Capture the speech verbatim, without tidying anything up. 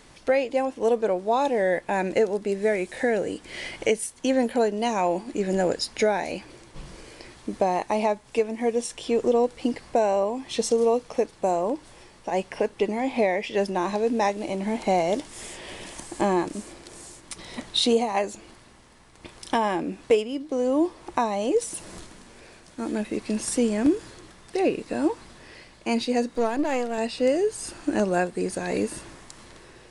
spray it down with a little bit of water, um, it will be very curly. It's even curly now, even though it's dry. But I have given her this cute little pink bow. It's just a little clip bow that I clipped in her hair. She does not have a magnet in her head. Um, she has um, baby blue eyes. I don't know if you can see them. There you go. And she has blonde eyelashes. I love these eyes.